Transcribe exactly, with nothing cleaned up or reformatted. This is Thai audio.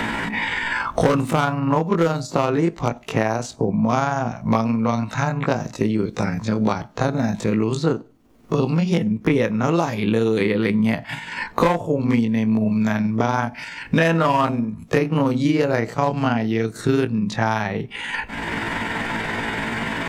คนฟังนพดลสตอรี่พอดแคสต์ผมว่าบางบางท่านก็อาจจะอยู่ต่างจังหวัดท่านอาจจะรู้สึกเออไม่เห็นเปลี่ยนเท่าไหร่เลยอะไรเงี้ยก็คงมีในมุมนั้นบ้างแน่นอนเทคโนโลยีอะไรเข้ามาเยอะขึ้นใช่